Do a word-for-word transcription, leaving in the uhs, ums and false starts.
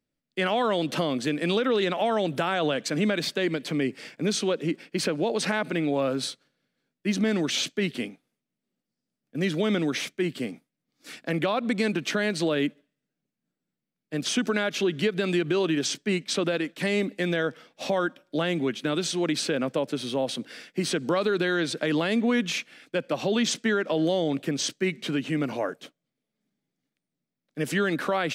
in our own tongues, and, and literally in our own dialects. And he made a statement to me, and this is what he, he said, what was happening was these men were speaking, and these women were speaking, and God began to translate and supernaturally give them the ability to speak so that it came in their heart language. Now, this is what he said, and I thought this was awesome. He said, brother, there is a language that the Holy Spirit alone can speak to the human heart. And if you're in Christ,